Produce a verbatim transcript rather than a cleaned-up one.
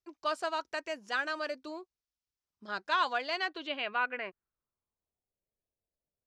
तूं कसो वागता तें जाणा मरे तूं? म्हाका आवडलें ना तुजें हें वागणें.